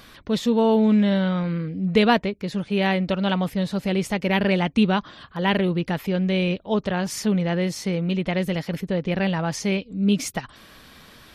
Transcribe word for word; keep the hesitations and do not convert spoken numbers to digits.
pues hubo un um, debate que surgía en torno a la moción socialista que era relativa a la reubicación de otras unidades eh, militares del Ejército de Tierra en la base mixta.